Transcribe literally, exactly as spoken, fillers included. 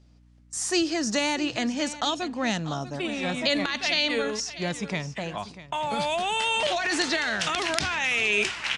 see his daddy and his other grandmother yes, in my chambers? Yes, he can. Thank you. Oh! Court is adjourned. All right.